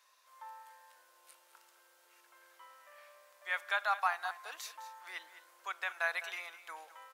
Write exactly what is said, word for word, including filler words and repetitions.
We have cut our pineapples. We'll put them directly into